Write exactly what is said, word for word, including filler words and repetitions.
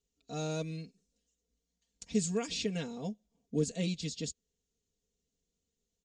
Um, his rationale was age is just